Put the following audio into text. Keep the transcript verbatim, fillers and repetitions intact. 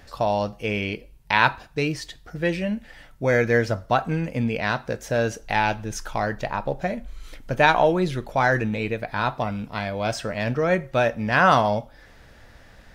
called a app-based provision, where there's a button in the app that says add this card to Apple Pay. But that always required a native app on iOS or Android. But now